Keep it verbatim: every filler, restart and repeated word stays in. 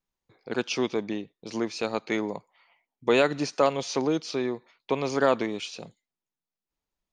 — Речу тобі, — злився Гатило, — бо як дістану з Солицею, то не зрадуєшся.